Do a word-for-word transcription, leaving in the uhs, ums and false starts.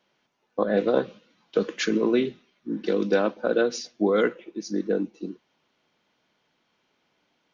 However, doctrinally, Gaudapada's work is Vedantin.